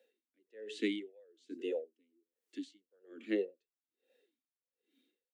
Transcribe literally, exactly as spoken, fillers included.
I dare say you are, said the old dame, to see Bernard hanged.